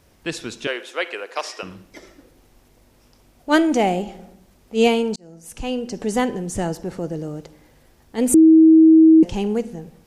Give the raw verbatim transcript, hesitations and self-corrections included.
This was Job's regular custom. One day, the angels came to present themselves before the Lord, and came with them.